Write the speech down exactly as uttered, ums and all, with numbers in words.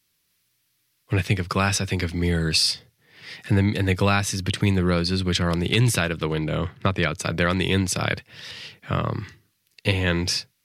When I think of glass, I think of mirrors. And the, and the glass is between the roses, which are on the inside of the window, not the outside. They're on the inside. Um, and